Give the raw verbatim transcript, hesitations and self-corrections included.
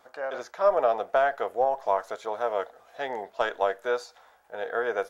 It is common on the back of wall clocks that you'll have a hanging plate like this in an area that's